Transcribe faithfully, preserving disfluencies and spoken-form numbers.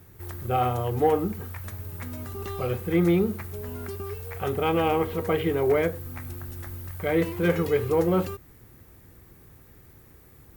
del món per streaming entrant a la nostra pàgina web, que és w w w punt